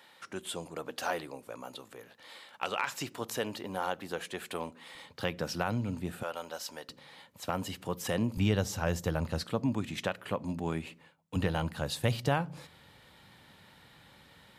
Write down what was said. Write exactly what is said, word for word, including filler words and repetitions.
Stützung oder Beteiligung, wenn man so will. Also achtzig Prozent innerhalb dieser Stiftung trägt das Land und wir fördern das mit zwanzig Prozent. Wir, das heißt der Landkreis Cloppenburg, die Stadt Cloppenburg und der Landkreis Vechta.